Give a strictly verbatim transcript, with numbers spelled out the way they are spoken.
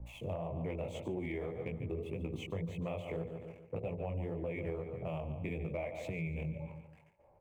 um, during that school year into the, into the spring semester, but then one year later, um, getting the vaccine. And